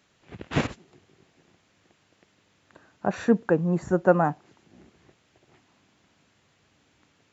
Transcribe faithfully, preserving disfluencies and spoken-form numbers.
ошибка не сатана